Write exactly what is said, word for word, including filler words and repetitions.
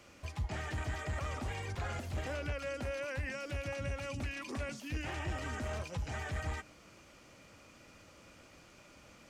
We bless you.